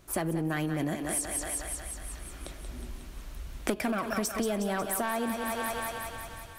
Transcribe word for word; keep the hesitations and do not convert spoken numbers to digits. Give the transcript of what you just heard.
seven to nine minutes. They come out crispy on the outside